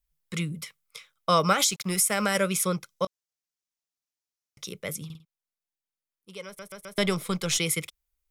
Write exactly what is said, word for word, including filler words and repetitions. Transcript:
prűd. A másik nő számára viszont a képezi. Igen, az, az, az nagyon fontos részét